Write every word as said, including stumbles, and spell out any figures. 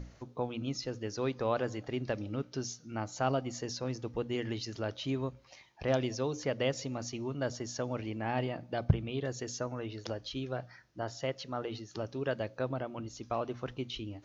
com início às dezoito horas e trinta minutos, na Sala de Sessões do Poder Legislativo, realizou-se a décima segunda sessão ordinária da primeira sessão legislativa da sétima legislatura da Câmara Municipal de Forquetinha.